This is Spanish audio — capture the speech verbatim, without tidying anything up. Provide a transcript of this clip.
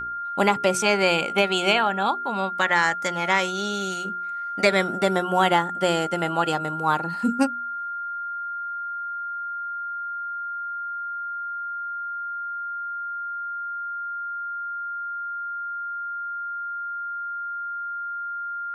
una especie de, de video, ¿no? Como para tener ahí de, mem- de memoria, de, de memoria, memoir.